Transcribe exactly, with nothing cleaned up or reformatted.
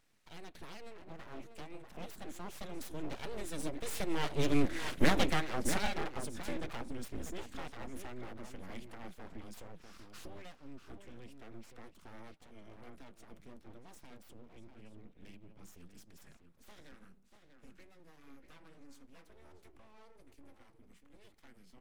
einer kleinen oder auch dann größeren Vorstellungsrunde an, die Sie so ein bisschen mal Ihren Werdegang erzählen. Also Kindergarten müssen wir es nicht gerade anfangen, aber vielleicht einfach mal so Schule und natürlich dann Stadtrat, äh, Landtagsabgeordnete, was halt so in Ihrem Leben passiert ist bisher. Ich bin in der damaligen Sowjetunion geboren, im Kindergarten gespielt, keine Sorge.